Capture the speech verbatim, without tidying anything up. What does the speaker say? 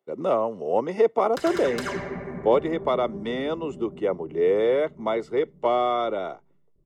Não, o homem repara também. Pode reparar menos do que a mulher, mas repara.